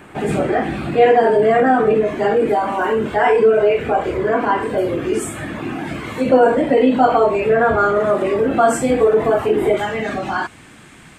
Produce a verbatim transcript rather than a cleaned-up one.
சொன்னேன். எனக்கு அது வேணாம் அப்படின்றதுக்காக இதை வாங்கிட்டா. இதோட ரேட் பார்த்தீங்கன்னா ஃபார்ட்டி ஃபைவ் ருபீஸ். இப்போ வந்து பெரிய பாப்பாவுக்கு என்னென்ன வாங்கணும் அப்படிங்கிறது ஃபர்ஸ்ட் டே கொண்டு பார்த்தீங்கன்னா எல்லாமே நம்ம பார்த்து